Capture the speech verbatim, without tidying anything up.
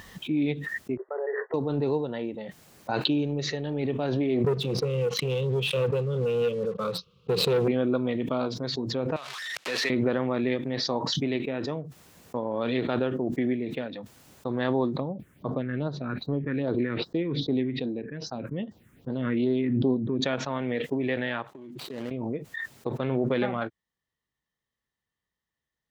कि एक बार तो अपन देखो बना ही रहे हैं। बाकी इनमें से ना मेरे पास भी एक दो चीजें ऐसी हैं जो शायद है ना नहीं है मेरे पास। जैसे अभी मतलब मेरे पास मैं सोच रहा था जैसे गर्म वाले अपने सॉक्स भी लेके आ जाऊं और एक आधा टोपी भी लेके आ जाऊं। तो मैं बोलता हूँ अपन है ना साथ में पहले अगले हफ्ते उसके लिए भी चल लेते हैं साथ में, है ना। ये दो दो चार सामान मेरे को भी लेना है, आपको भी लेने ही होंगे, तो अपन वो पहले मार्केट